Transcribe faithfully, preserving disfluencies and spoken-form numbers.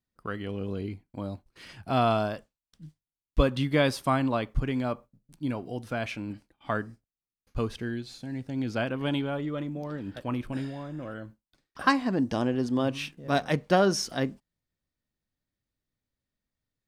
regularly. Well, uh, but do you guys find like putting up, you know, old-fashioned hard posters or anything, is that of any value anymore in twenty twenty-one? Or I haven't done it as much, yeah. but it does. I